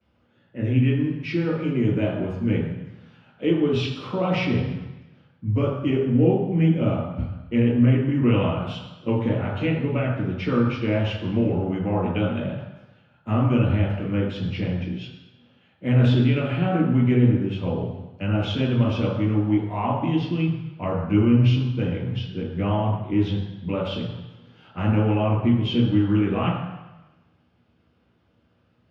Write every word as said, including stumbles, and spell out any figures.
And he didn't share any of that with me. It was crushing, but it woke me up, and it made me realize, okay, I can't go back to the church to ask for more. We've already done that. I'm going to have to make some changes. And I said, you know, how did we get into this hole? And I said to myself, you know, we obviously are doing some things that God isn't blessing. I know a lot of people said we really like